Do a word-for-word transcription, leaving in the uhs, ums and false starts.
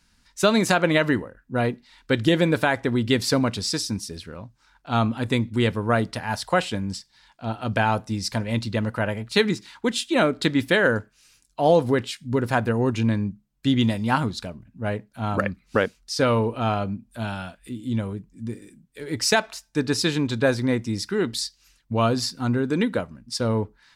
Something's happening everywhere, right? But given the fact that we give so much assistance to Israel, um, I think we have a right to ask questions uh, about these kind of anti-democratic activities, which, you know, to be fair, all of which would have had their origin in Bibi Netanyahu's government, right? Um, right, right. So, um, uh, you know, the, except the decision to designate these groups was under the new government. So